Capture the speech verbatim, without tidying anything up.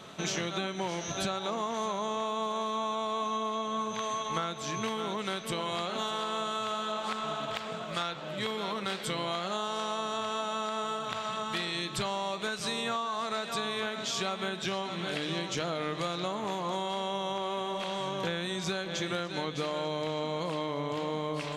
شده مبتلا مجنون تو مدیون تو بی تاب زیارت یک شب جمعه کربلا ای ذکر مدام